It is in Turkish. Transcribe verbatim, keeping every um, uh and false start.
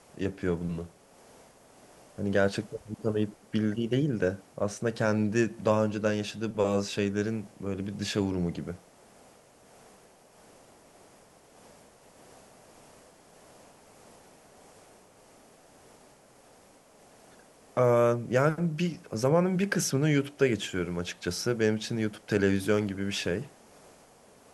yapıyor bunu. Hani gerçekten tanıyıp bildiği değil de aslında kendi daha önceden yaşadığı bazı şeylerin böyle bir dışa vurumu gibi. Aa, yani bir zamanın bir kısmını YouTube'da geçiriyorum açıkçası. Benim için YouTube televizyon gibi bir şey.